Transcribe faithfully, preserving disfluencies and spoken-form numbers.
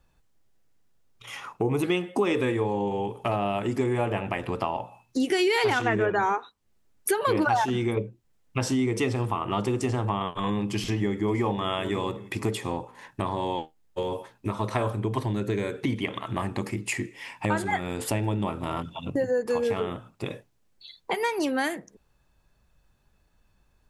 我们这边贵的有呃一个月要两百多刀，一个月两百它是一个多刀，这么对，贵？它是一个那是一个健身房，然后这个健身房就是有游泳啊，有皮克球，然后然后它有很多不同的这个地点嘛，然后你都可以去，还有啊，那什么三温暖啊、对对对对对，烤箱啊，对。哎，那你们